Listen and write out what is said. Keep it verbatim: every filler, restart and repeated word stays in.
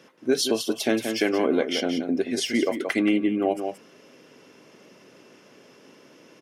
This was the tenth general election in the history of the Canadian North.